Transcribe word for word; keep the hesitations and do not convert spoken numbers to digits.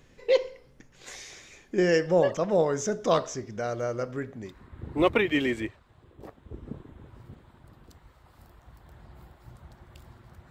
E, bom, tá bom, isso é Toxic da, da, da Britney. Não aprendi, Lizzy.